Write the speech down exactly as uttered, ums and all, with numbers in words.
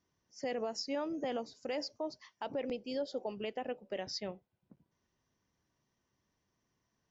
conservación de los frescos ha permitido su completa recuperación.